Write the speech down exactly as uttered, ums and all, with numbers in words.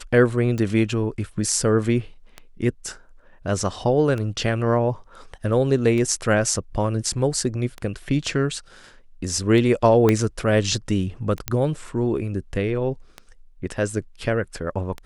every individual if we survey it as a whole and in general, and only lay stress upon its most significant features, is really always a tragedy. But gone through in detail, it has the character of a